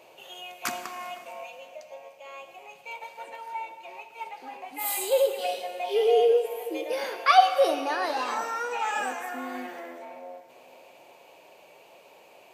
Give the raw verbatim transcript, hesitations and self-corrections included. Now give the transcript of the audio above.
I didn't know that.